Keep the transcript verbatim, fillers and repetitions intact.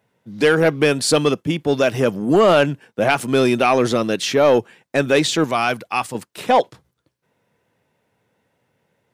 there have been some of the people that have won the half a million dollars on that show, and they survived off of kelp.